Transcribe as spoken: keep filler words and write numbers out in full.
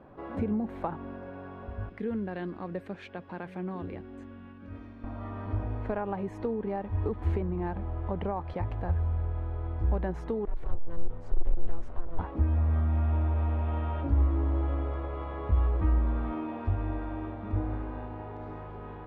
Till Muffa, grundaren av det första parafernaliet. För alla historier, uppfinningar och drakjakter. Och den stora famnen som rymde oss alla.